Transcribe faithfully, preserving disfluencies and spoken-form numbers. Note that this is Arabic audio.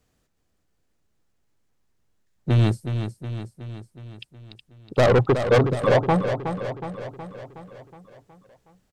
مم. مم. مم. مم. مم. مم. لا روكيت ستار بصراحة